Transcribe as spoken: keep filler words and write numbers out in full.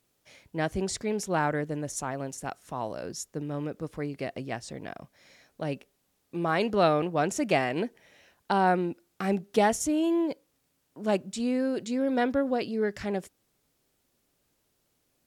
Nothing screams louder than the silence that follows the moment before you get a yes or no. Like, mind blown once again. Um, I'm guessing, like, do you do you remember what you were kind of